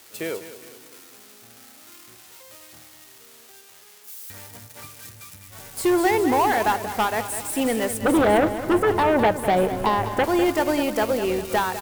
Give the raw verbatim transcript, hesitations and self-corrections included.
two. To learn more about the products seen in this video, visit our website at w w w dot